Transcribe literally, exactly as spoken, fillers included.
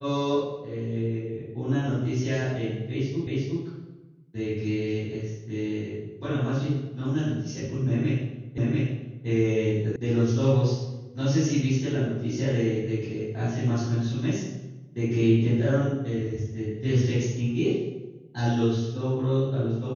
eh, una noticia en Facebook, Facebook de que, este, bueno, más bien, no una noticia, un meme, meme eh, de los lobos. No sé si viste la noticia de, de que hace más o menos un mes, de que intentaron eh, este, desextinguir a los lobos, a los lobos